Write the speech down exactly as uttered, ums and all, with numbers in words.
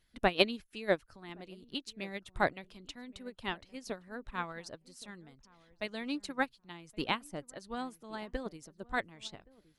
By any fear of calamity, each marriage partner can turn to account his or her powers of discernment by learning to recognize the assets as well as the liabilities of the partnership.